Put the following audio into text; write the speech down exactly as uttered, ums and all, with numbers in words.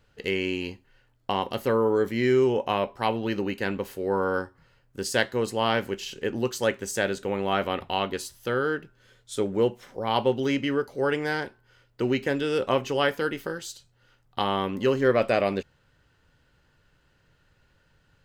a uh, a thorough review uh, probably the weekend before the set goes live, which it looks like the set is going live on August third. So we'll probably be recording that the weekend of, of July thirty-first. Um, you'll hear about that on the